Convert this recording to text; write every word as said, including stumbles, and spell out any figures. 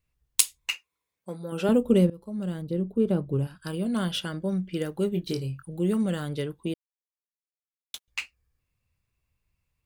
Omwojo arikureebeka omu rangi erikwiragura ariyo nashamba omupiira gw'ebigyere oguri omu rangi erikwiragura.